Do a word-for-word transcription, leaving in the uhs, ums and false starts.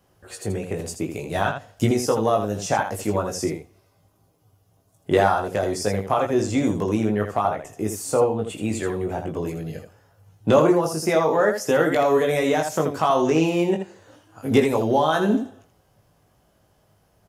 to make it in speaking, yeah? Give me some love in the chat if you want to see. Yeah, Anika, you're saying your product is you. Believe in your product. It's so much easier when you have to believe in you. Nobody wants to see how it works? There we go. We're getting a yes from Colleen. I'm getting a one.